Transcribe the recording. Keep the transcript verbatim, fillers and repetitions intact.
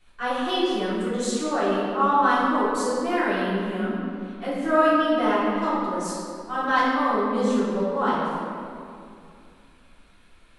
I hate him for destroying all my hopes of marrying him and throwing me back helpless on my own miserable life.